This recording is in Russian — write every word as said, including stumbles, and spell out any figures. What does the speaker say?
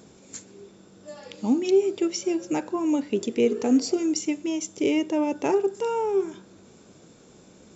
умереть у всех знакомых и теперь танцуем все вместе этого торта